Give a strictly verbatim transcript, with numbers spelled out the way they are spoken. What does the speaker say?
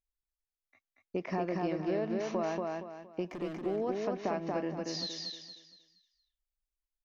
Ik ha der gjin wurden foar, ik rink oer fan tankberens.